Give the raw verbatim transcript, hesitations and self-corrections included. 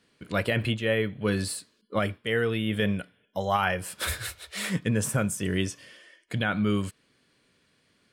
Like M P J was like barely even alive in the Sun series, could not move.